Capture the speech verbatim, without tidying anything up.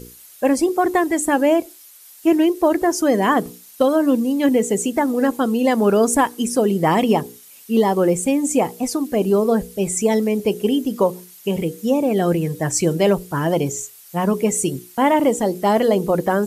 Pero es importante saber que no importa su edad, todos los niños necesitan una familia amorosa y solidaria, y la adolescencia es un periodo especialmente crítico que requiere la orientación de los padres. Claro que sí. Para resaltar la importancia